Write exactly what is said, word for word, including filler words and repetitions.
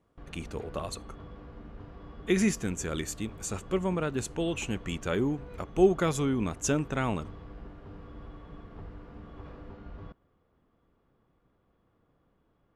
takýchto otázok. Existencialisti sa v prvom rade spoločne pýtajú a poukazujú na centrálne